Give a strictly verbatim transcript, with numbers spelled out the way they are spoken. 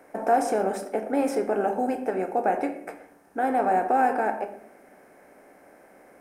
Vaata asjaolust, et mees võib olla huvitav ja kobe tükk, naine vajab aega,